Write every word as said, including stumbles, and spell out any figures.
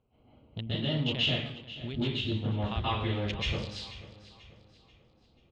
And then, and then we'll check which is the more popular choice.